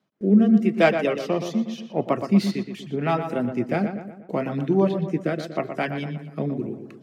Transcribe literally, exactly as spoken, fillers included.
Una entitat i els socis o partícips d'una altra entitat quan ambdues entitats pertanyin a un grup.